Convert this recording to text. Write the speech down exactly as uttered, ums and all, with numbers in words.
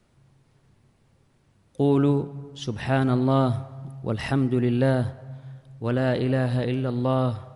قولوا سبحان الله والحمد لله ولا إله إلا الله